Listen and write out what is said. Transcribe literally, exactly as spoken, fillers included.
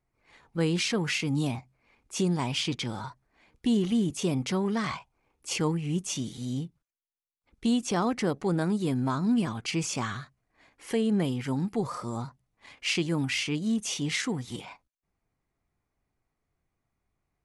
唯受是念，今来世者，必力见周赖，求于己宜。彼矫者不能引芒魈之匣，非美容不合，是用时依其数也。